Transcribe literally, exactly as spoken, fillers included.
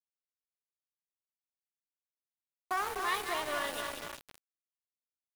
My grandma